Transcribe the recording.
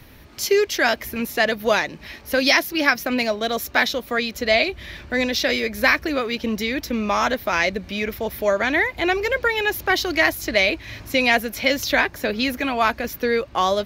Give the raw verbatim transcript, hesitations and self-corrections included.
two trucks instead of one. So yes, we have something a little special for you today. We're going to show you exactly what we can do to modify the beautiful four runner, and I'm going to bring in a special guest today, seeing as it's his truck, so he's going to walk us through all of